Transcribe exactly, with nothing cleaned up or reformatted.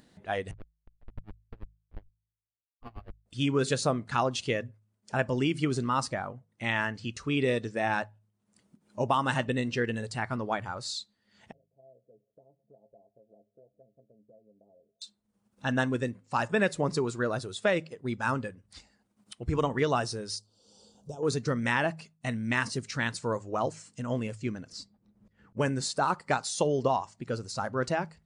I'd... He was just some college kid. I believe he was in Moscow, and he tweeted that Obama had been injured in an attack on the White House. And then within five minutes, once it was realized it was fake, it rebounded. What people don't realize is that was a dramatic and massive transfer of wealth in only a few minutes. When the stock got sold off because of the cyber attack,